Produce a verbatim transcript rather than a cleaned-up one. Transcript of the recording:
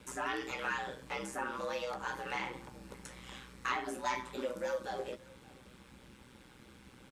son and my and some loyal other men. I was left in a rowboat.